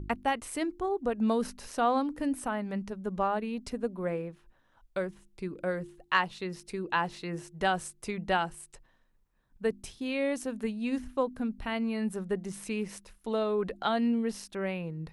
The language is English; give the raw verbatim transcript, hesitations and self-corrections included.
At that simple but most solemn consignment of the body to the grave, earth to earth, ashes to ashes, dust to dust, the tears of the youthful companions of the deceased flowed unrestrained.